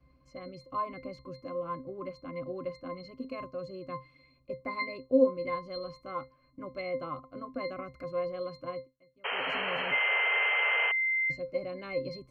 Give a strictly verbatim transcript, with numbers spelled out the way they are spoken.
se, mistä aina keskustellaan uudestaan ja uudestaan, ja sekin kertoo siitä, että tähän ei ole mitään sellaista nopeata, nopeata ratkaisua ja sellaista, että, että joku sanoo sen, että tehdään näin, ja sitten